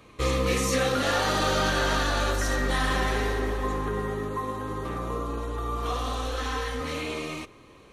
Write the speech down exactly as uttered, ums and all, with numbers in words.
It's your love tonight. All I need.